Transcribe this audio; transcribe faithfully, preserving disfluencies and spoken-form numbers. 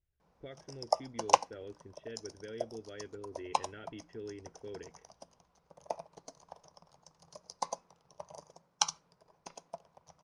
Proximal tubule cells can shed with variable viability and not be purely necrotic.